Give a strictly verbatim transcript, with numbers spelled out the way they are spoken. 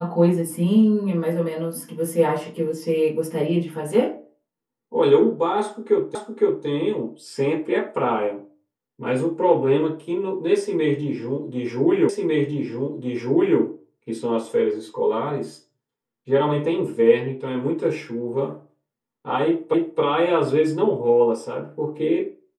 Uma coisa assim, mais ou menos, que você acha que você gostaria de fazer? Olha, o básico que eu, básico que eu tenho sempre é praia. Mas o problema é que no- nesse mês de, ju, de julho, esse mês de, ju, de julho, que são as férias escolares, geralmente é inverno, então é muita chuva. Aí pra- praia às vezes não rola, sabe? Porque